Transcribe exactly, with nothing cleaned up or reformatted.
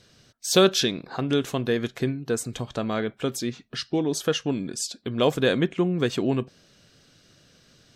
Searching handelt von David Kim, dessen Tochter Margaret plötzlich spurlos verschwunden ist. Im Laufe der Ermittlungen, welche ohne